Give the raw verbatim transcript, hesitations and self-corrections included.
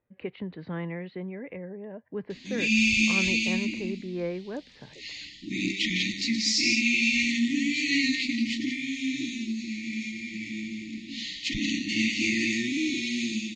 kitchen designers in your area with a search on the N K B A website. We try to see, we can try, trying to hear you.